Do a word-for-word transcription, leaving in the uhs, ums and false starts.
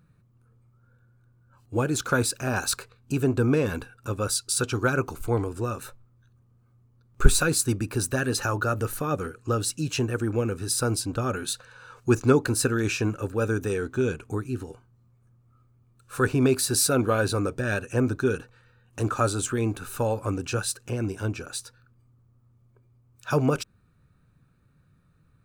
Why does Christ ask, even demand, of us such a radical form of love? Precisely because that is how God the Father loves each and every one of his sons and daughters, with no consideration of whether they are good or evil. For he makes his sun rise on the bad and the good, and causes rain to fall on the just and the unjust. How much